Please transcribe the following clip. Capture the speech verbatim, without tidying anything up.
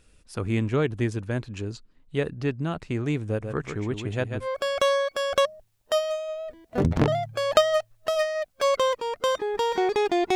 So he enjoyed these advantages, yet did not he leave that, that virtue, virtue which he had before.